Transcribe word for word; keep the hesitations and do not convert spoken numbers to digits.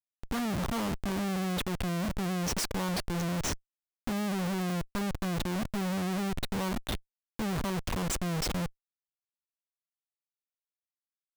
On the whole, the Indians were doing things as well as business, and even when they confronted and they moved to watch, they were both passing this way.